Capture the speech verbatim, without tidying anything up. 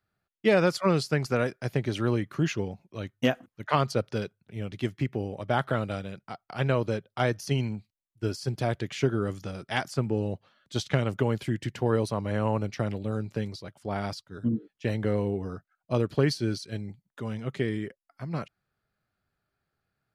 Yeah, that's one of those things that I, I think is really crucial. Like yeah. the concept that, you know, to give people a background on it. I, I know that I had seen the syntactic sugar of the at symbol, just kind of going through tutorials on my own and trying to learn things like Flask or mm. Django or other places and going, okay, I'm not